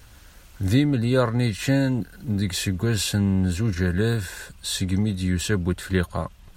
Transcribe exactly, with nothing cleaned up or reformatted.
D imelyaṛ nniččan deg iseggasen n zuǧ alaf segmi i d-yusa Butefliqa.